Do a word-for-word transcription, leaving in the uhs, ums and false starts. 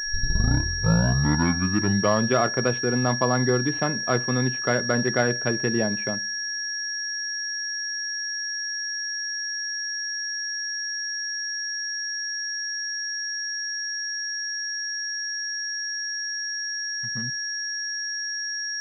Önerebilirim. Daha önce arkadaşlarından falan gördüysen iPhone on üç gay- bence gayet kaliteli yani şu an. Hı hı.